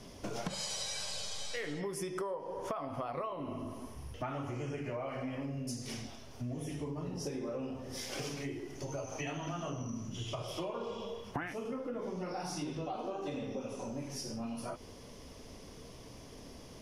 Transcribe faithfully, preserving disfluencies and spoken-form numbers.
El músico fanfarrón. Mano, fíjese que va a venir un músico, hermano, se llevaron, creo que toca piano, mano, el pastor. Yo creo que lo contrataron. Ah, sí, el pastor tiene buenos conexiones, hermano.